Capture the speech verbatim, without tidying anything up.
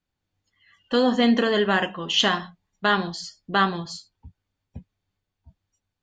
todos dentro del barco, ya. vamos, vamos.